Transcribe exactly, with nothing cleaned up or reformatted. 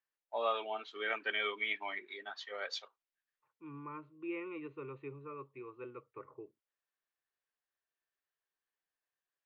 o that ones hubieran tenido un hijo y, y nació eso. Más bien ellos son los hijos adoptivos del Doctor Who.